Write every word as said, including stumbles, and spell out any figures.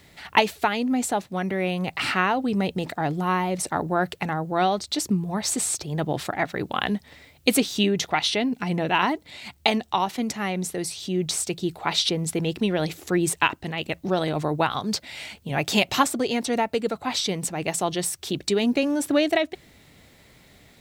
I find myself wondering how we might make our lives, our work, and our world just more sustainable for everyone. It's a huge question, I know that. And oftentimes those huge, sticky questions, they make me really freeze up and I get really overwhelmed. You know, I can't possibly answer that big of a question, so I guess I'll just keep doing things the way that I've been.